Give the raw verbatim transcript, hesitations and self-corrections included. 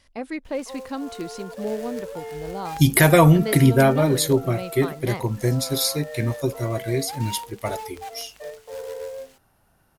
I cada un cridava el seu barquer per a convèncer-se que no faltava res en els preparatius.